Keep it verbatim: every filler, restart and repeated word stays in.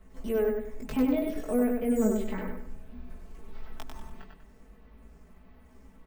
your attendance or in lunchtime.